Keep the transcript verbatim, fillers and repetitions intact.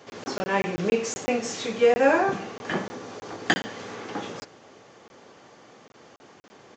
So now you mix things together.